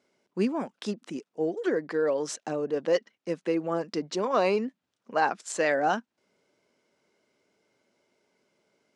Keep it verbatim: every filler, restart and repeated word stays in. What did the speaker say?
"We won't keep the older girls out of it if they want to join," laughed Sarah.